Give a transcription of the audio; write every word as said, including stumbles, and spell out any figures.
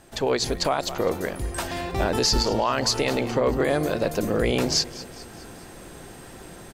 Toys for Tots program. Uh, this is a long-standing program uh, that the Marines